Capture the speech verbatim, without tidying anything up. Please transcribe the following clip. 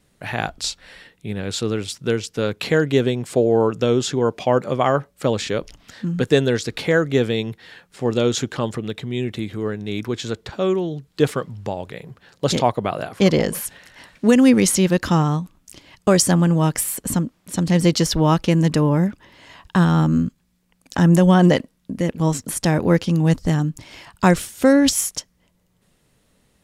hats. You know, so there's there's the caregiving for those who are a part of our fellowship, mm-hmm. but then there's the caregiving for those who come from the community who are in need, which is a total different ballgame. Let's it, talk about that for It a moment. is. When we receive a call or someone walks, some sometimes they just walk in the door, um, I'm the one that, that will start working with them. Our first